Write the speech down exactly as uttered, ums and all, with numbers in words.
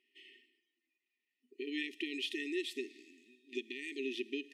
Well, we have to understand this, that the Bible is a book